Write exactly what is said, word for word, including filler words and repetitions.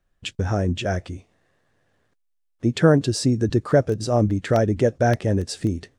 behind Jackie. He turned to see the decrepit zombie try to get back on its feet.